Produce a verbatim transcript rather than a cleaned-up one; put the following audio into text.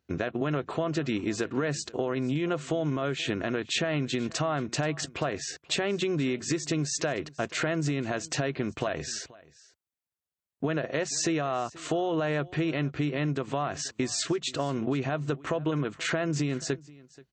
that when a quantity is at rest or in uniform motion and a change in time takes place, changing the existing state, a transient has taken place. When a S C R four-layer P N P N device is switched on, we have the problem of transients